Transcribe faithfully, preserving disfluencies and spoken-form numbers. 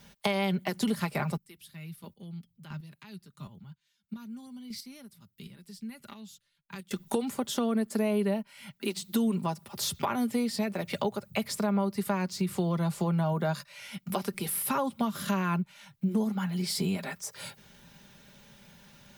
En natuurlijk ga ik je een aantal tips geven om daar weer uit te komen. Maar normaliseer het wat meer. Het is net als uit je comfortzone treden. Iets doen wat, wat spannend is. Hè. Daar heb je ook wat extra motivatie voor, uh, voor nodig. Wat een keer fout mag gaan. Normaliseer het.